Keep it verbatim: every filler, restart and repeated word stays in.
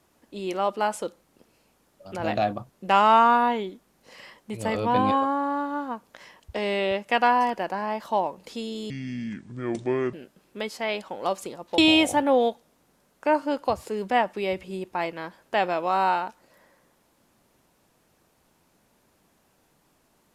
อีรอบล่าสุดนั่นแหละได้ปะได้ดีใจมากเออก็ได้แต่ได้ของที่เมลเบิร์นไม่ใช่ของรอบสิงคโปร์ที่สนุกก็คือกดซื้อแบบ วี ไอ พี ไปนะแต่แบบว่า